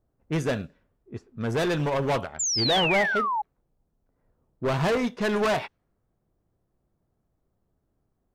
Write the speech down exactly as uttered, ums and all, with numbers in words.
إذن ما زال الوضع إله واحد وهيكل واحد.